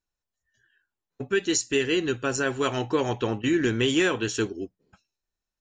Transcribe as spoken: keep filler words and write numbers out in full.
On peut espérer ne pas avoir encore entendu le meilleur de ce groupe.